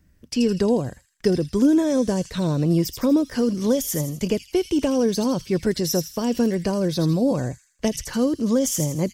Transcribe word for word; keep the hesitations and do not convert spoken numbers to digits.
to your door. Go to Blue Nile dot com and use promo code LISTEN to get fifty dollars off your purchase of five hundred dollars or more. That's code LISTEN at